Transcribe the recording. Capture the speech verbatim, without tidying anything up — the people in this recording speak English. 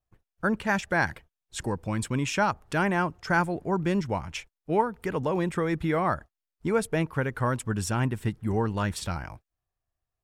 Earn cash back, score points when you shop, dine out, travel, or binge watch, or get a low intro A P R. U S Bank credit cards were designed to fit your lifestyle.